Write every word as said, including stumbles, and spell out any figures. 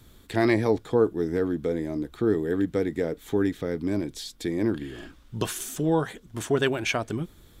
kind of held court with everybody on the crew. Everybody got forty-five minutes to interview him. Before before they went and shot the movie?